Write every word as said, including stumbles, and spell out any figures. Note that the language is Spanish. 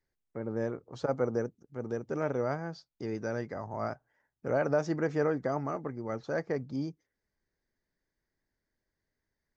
Perder, o sea, perder, perderte las rebajas y evitar el caos. Joda. Yo la verdad sí prefiero el caos, mano, porque igual sabes que aquí